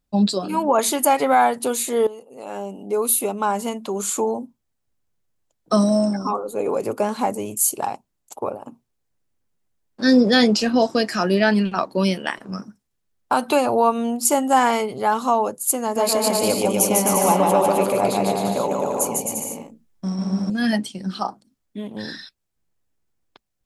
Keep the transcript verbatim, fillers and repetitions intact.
工作呢？因为我是在这边儿就是呃留学嘛，先读书，好哦，了，所以我就跟孩子一起来过来。那你那你之后会考虑让你老公也来吗？啊，对，我们现在，然后我现在在实习也不签，然后完了之后就可以开始有签。哦，那还挺好的。嗯嗯。